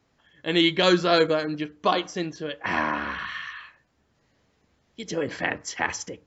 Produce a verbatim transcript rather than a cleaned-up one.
And he goes over and just bites into it. Ah, you're doing fantastic,